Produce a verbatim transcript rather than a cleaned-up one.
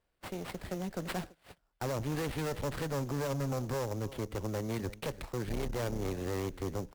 C'est très bien comme ça. Alors, vous avez fait votre entrée dans le gouvernement Borne qui a été remanié le quatre juillet dernier. Vous avez été donc